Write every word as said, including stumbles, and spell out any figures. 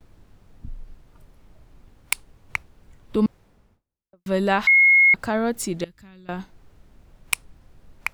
Vela karoti da kala.